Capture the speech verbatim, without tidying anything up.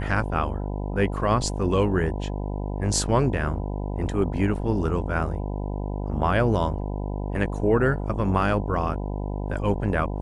half hour, they crossed the low ridge and swung down into a beautiful little valley, a mile long and a quarter of a mile broad, that opened out